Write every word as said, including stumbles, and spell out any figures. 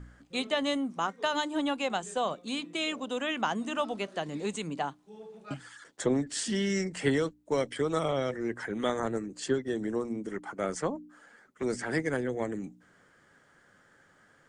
일단은 막강한 현역에 맞서 일 대일 구도를 만들어 보겠다는 의지입니다. 정치 개혁과 변화를 갈망하는 지역의 민원들을 받아서 그런 것을 잘 해결하려고 하는